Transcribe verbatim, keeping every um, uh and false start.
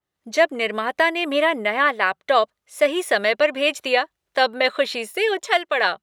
जब निर्माता ने मेरा नया लैपटॉप सही समय पर भेज दिया तब मैं खुशी से उछल पड़ा।